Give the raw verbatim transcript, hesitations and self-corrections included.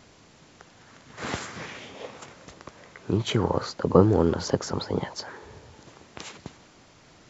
Ничего, с тобой можно сексом заняться.